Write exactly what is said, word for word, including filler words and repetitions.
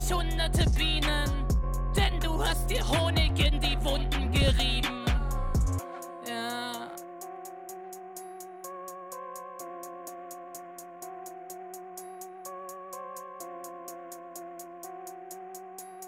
hunderte Bienen, denn du hast dir Honig in die Wunden gerieben. Ja.